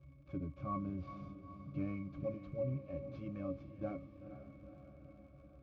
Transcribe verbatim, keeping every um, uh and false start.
to the Thomas Gang twenty twenty at gmail dot com.